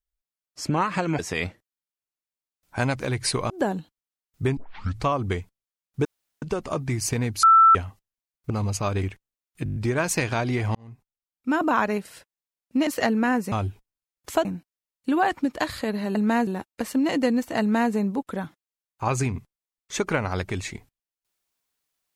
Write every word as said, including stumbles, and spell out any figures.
اسمح المؤسسة. أنا بسألك سؤال. تفضل. بنت طالبة بدها تقضي سنة بسوريا، بدها مصارير، الدراسة غالية هون؟ ما بعرف، نسأل مازن. قال. تفضل. الوقت متأخر هلا المازن، بس بنقدر نسأل مازن بكرة. عظيم، شكرا على كل شيء.